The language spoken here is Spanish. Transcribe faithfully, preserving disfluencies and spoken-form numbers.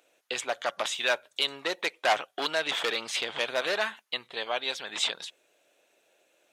es la capacidad en detectar una diferencia verdadera entre varias mediciones.